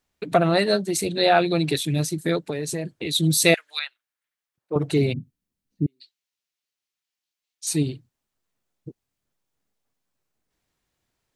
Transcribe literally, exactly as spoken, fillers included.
Para no decirle algo ni que suene así feo, puede ser, es un ser bueno, porque sí,